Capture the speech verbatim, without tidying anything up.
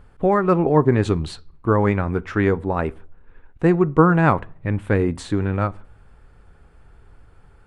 Poor little organisms growing on the tree of life. They would burn out and fade soon enough.